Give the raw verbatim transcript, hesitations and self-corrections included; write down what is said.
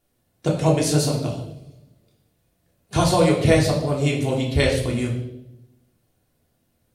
the promises of God. Cast all your cares upon Him, for He cares for you.